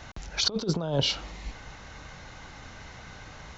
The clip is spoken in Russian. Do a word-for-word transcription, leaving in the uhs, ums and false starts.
Что ты знаешь?